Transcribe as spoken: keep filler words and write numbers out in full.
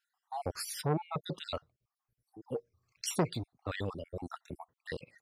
そんなことが奇跡のようなもんだと思って、